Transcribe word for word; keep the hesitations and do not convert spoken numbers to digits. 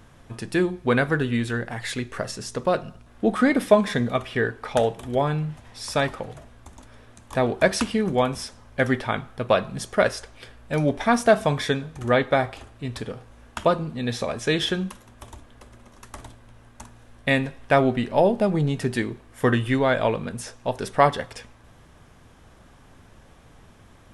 to do whenever the user actually presses the button. We'll create a function up here called one cycle that will execute once every time the button is pressed. And we'll pass that function right back into the button initialization. And that will be all that we need to do for the U I elements of this project.